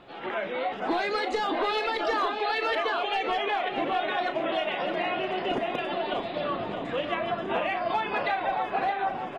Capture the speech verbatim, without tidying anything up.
कोई मत जाओ, कोई मत जाओ, कोई मत जाओ। अरे कोई मत जाओ।